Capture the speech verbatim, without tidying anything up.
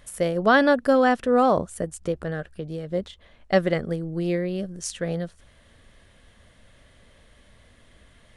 "Say, why not go after all?" said Stepan Arkadyevitch, evidently weary of the strain of